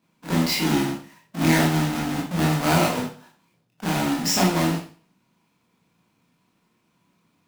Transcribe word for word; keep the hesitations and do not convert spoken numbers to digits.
went to Marilyn Monroe. Um, someone